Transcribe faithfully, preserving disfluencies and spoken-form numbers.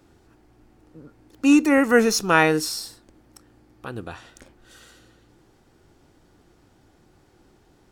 Peter versus Miles, paano ba?